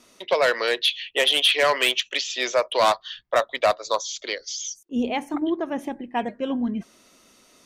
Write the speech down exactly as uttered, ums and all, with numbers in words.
muito alarmante e a gente realmente precisa atuar para cuidar das nossas crianças. E essa multa vai ser aplicada pelo município?